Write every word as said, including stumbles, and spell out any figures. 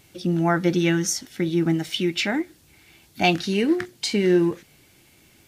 making more videos for you in the future. Thank you to